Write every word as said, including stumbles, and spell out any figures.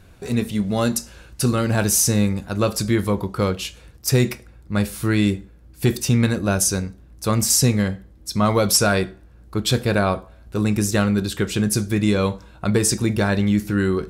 And if you want to learn how to sing, I'd love to be your vocal coach. Take my free fifteen minute lesson. It's on Singer. It's my website. Go check it out. The link is down in the description. It's a video. I'm basically guiding you through